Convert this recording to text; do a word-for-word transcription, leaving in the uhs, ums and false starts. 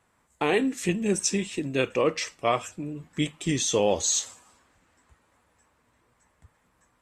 Ein findet sich in der deutschsprachigen Wikisource.